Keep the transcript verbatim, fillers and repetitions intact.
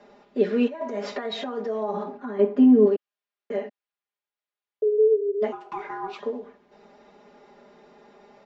If we have the special door, I think we have like school.